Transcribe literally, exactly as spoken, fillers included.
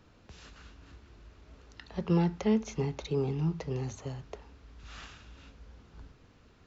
отмотать на три минуты назад